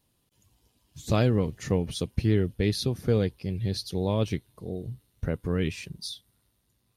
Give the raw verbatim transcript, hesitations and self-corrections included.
Thyrotropes appear basophilic in histological preparations.